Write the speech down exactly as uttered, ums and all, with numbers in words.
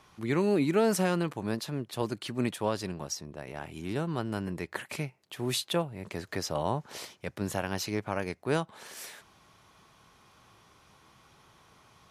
뭐 이런, 이런 사연을 보면 참 저도 기분이 좋아지는 것 같습니다. 야, 일 년 만났는데 그렇게 좋으시죠? 예, 계속해서 예쁜 사랑하시길 바라겠고요.